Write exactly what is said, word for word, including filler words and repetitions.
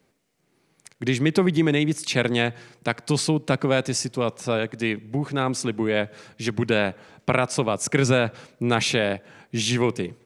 Když my to vidíme nejvíc černě, tak to jsou takové ty situace, kdy Bůh nám slibuje, že bude pracovat skrze naše životy.